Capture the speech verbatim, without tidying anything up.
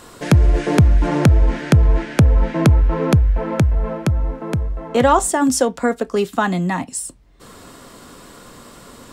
It all sounds so perfectly fun and nice.